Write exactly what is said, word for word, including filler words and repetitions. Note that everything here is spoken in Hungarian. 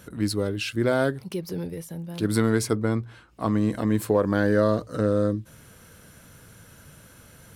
vizuális világ. Képzőművészetben. Képzőművészetben, ami, ami formálja... Ö,